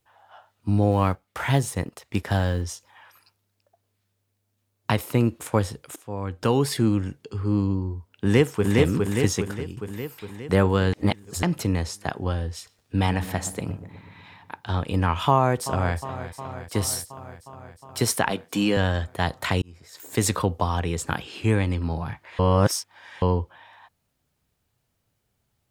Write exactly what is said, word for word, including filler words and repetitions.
more present, because I think for for those who who live with live him with physically, live, live, live, there was an emptiness that was manifesting uh, in our hearts, or just just the idea that Thai's physical body is not here anymore. So